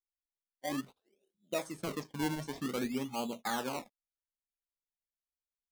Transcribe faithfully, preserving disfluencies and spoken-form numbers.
Und das ist halt das Problem, was ich mit Religion habe, aber